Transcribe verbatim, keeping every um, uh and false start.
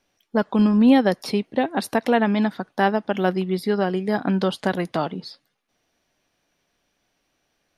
L'economia de Xipre està clarament afectada per la divisió de l'illa en dos territoris.